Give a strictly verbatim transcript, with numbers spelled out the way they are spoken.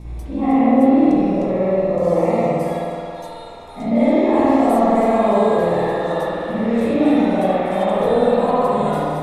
He had no reason for her to go away. And then I saw her all over that book, and her feelings about her all over all of them.